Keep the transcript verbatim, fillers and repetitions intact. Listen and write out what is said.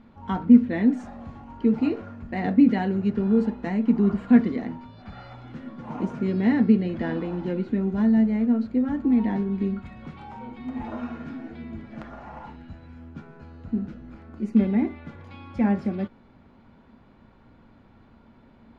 आप भी फ्रेंड्स, क्योंकि मैं अभी डालूंगी तो हो सकता है कि दूध फट जाए, इसलिए मैं अभी नहीं डाल रही हूँ। जब इसमें उबाल आ जाएगा उसके बाद मैं डालूंगी। इसमें मैं चार चम्मच